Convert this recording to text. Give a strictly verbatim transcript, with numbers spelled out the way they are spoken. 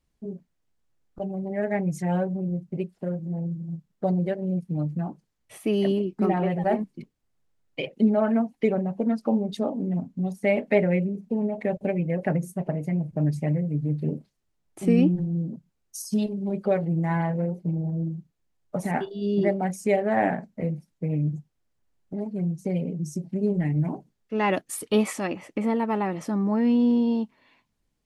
Sí, como muy organizados, muy estrictos, muy- con ellos mismos, ¿no? Sí, La verdad, completamente. eh, no, no, digo, no conozco mucho, no, no sé, pero he visto uno que otro video que a veces aparece en los comerciales de YouTube. Sí, Y sí, muy coordinados, muy, o sea, sí, demasiada, este, ¿cómo se dice? Disciplina, ¿no? claro, s- eso es, esa es la palabra. Son muy,